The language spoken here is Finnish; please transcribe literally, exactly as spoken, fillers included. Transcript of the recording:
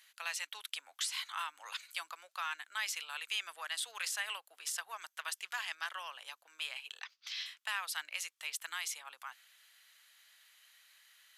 amerikkalaiseen tutkimukseen aamulla, jonka mukaan naisilla oli viime vuoden suurissa elokuvissa huomattavasti vähemmän rooleja kuin miehillä. Pääosan esittäjistä naisia oli vain